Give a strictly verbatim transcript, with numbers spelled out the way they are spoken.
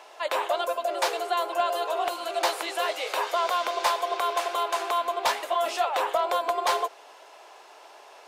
Bana bir bakınız bakınız underground'ı kafanızı takınız siz haydi. Mama mama mama mama mama mama mama mama mama mama mama mama mama mama mama